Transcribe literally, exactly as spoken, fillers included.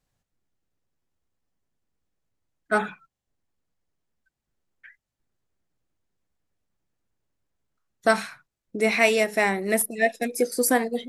صح. صح. دي حقيقة فعلا، الناس عارفة انتي، خصوصا ان احنا